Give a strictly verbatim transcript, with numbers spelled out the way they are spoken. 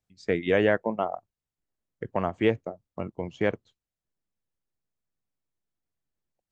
y seguía ya con la, con la fiesta, con el concierto.